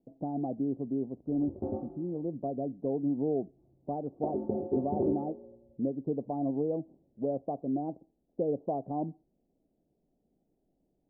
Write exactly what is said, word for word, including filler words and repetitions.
Time, my beautiful, beautiful screamers. Continue to live by that golden rule. Fight or flight. Survive the night. Make it to the final reel. Wear a fucking mask. Stay the fuck home.